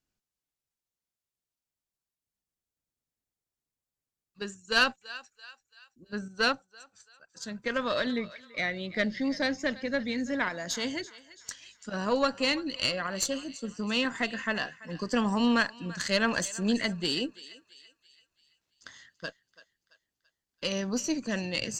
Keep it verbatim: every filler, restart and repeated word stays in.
بالظبط، بالظبط. عشان كده بقولك، يعني كان في مسلسل كده بينزل على شاهد، فهو كان آه، على شاهد ثلاثمية وحاجة حلقة، من كتر ما هم متخيلة مقسمين قد ايه. ف- آه، بصي كان